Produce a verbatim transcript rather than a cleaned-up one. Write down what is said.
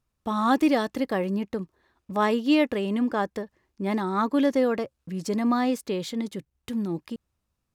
പാതിരാത്രി കഴിഞ്ഞിട്ടും വൈകിയ ട്രെയിനും കാത്ത് ഞാൻ ആകുലതയോടെ വിജനമായ സ്റ്റേഷനു ചുറ്റും നോക്കി.